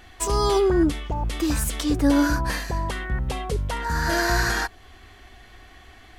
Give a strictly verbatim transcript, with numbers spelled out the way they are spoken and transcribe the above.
いいんですけど。